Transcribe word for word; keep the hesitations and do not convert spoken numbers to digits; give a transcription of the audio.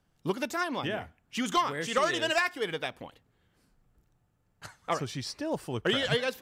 Look at the timeline. Yeah. Here. She was gone. Where She'd she already is. been evacuated at that point. All right. So she's still full of crap. Are you, are you guys